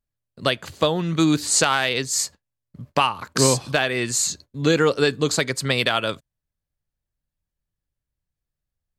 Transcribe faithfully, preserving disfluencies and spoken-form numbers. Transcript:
like phone booth size box Ugh. that is literally, it looks like it's made out of